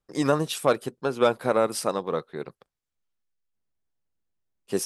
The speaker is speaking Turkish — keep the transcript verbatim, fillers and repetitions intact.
İnan hiç fark etmez, ben kararı sana bırakıyorum.